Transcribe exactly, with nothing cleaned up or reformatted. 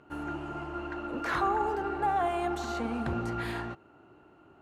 Cold and I am shamed.